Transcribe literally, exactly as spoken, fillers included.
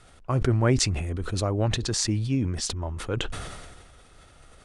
I've been waiting here because I wanted to see you, Mister Mumford.